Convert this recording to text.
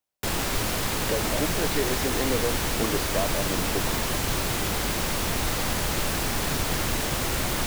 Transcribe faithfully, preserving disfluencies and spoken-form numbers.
Dann rumpelte es im Inneren und es gab einen Druck.